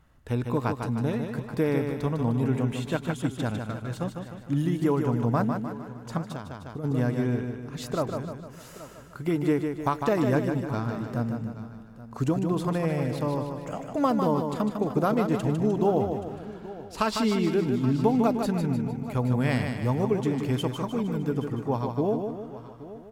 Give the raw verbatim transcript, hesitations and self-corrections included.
될 것 같은데 그때부터는 논의를 좀 시작할 수 있지 않을까. 그래서 일, 이 개월 정도만 참자. 그런 이야기를 하시더라고요. 그게 이제 과학자의 이야기니까 일단 그 정도 선에서 조금만 더 참고, 그 다음에 이제 정부도 사실은 일본 같은 경우에 영업을 지금 계속 하고 있는데도 불구하고